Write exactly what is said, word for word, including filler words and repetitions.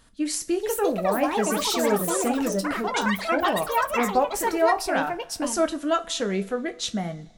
You speak, you of speak a wife as if she were the same as a coach and four, or a box at the opera, a sort of luxury for rich men.